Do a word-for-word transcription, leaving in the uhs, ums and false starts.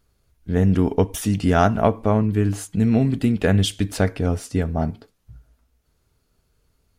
Wenn du Obsidian abbauen willst, nimm unbedingt eine Spitzhacke aus Diamant.